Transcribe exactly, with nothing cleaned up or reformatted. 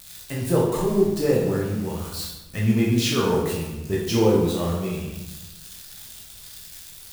and fell cold dead where he was. And you may be sure, O king, that joy was on me.